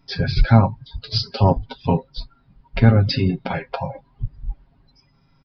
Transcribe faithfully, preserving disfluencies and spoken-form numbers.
to escape to stop the vote, guaranteed by point.